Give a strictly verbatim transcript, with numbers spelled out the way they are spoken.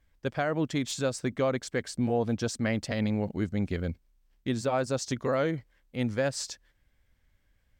The parable teaches us that God expects more than just maintaining what we've been given. He desires us to grow, invest,